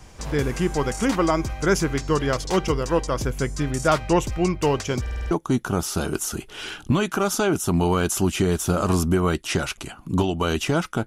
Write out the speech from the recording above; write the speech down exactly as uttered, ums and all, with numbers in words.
del equipo de Cleveland, trece victorias, ocho derrotas, efectividad dos punto ochenta. И красавицей. Но и красавицам, бывает, случается разбивать чашки. Голубая чашка